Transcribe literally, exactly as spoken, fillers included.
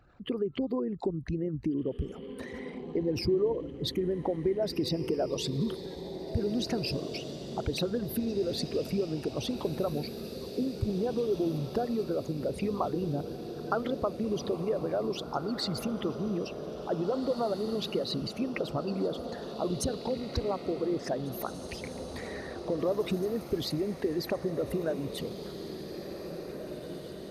dentro de todo el continente europeo. En el suelo escriben con velas que se han quedado sin luz, pero no están solos. A pesar del frío y de la situación en que nos encontramos, un puñado de voluntarios de la Fundación Madrina han repartido estos días regalos a mil seiscientos niños, ayudando nada menos que a seiscientas familias a luchar contra la pobreza infantil. Conrado Jiménez, presidente de esta fundación, ha dicho: